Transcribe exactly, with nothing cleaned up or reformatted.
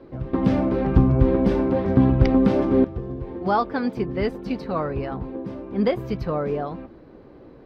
Welcome to this tutorial. In this tutorial,